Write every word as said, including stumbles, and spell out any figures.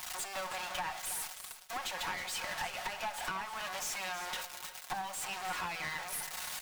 as nobody gets winter tires here. I, I guess I would have assumed all season tires